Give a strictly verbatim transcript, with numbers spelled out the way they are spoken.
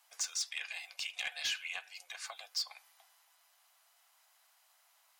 Es wäre hingegen eine schwerwiegende Verletzung.